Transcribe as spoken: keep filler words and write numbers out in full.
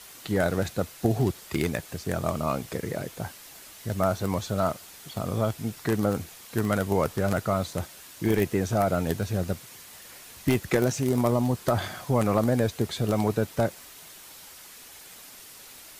Keskijärvestä puhuttiin, että siellä on ankeriaita. Ja mä semmoisena, sanotaan kymmen, kymmenvuotiaana kanssa yritin saada niitä sieltä pitkällä siimalla, mutta huonolla menestyksellä, mutta että